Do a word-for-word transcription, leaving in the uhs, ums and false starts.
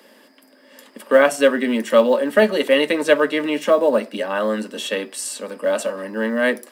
If grass is ever giving you trouble, and frankly, if anything's ever giving you trouble, like the islands or the shapes or the grass aren't rendering right,